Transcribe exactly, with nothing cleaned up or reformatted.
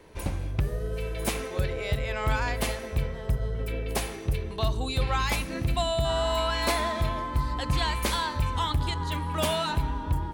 Put it in writing, but who you writing for?